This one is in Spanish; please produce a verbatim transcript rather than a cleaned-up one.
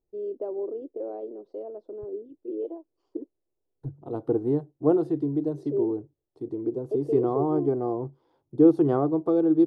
y te aburrís, te vas, no sé, a la zona V I P y era. A las perdidas. Bueno, si te invitan, sí, sí. pues bueno. Si te invitan, sí. Es si no, eso... yo no. Yo soñaba con pagar el V I P